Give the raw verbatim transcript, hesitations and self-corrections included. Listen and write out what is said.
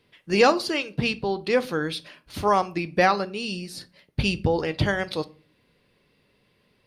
The Osing people differs from the Balinese people in terms of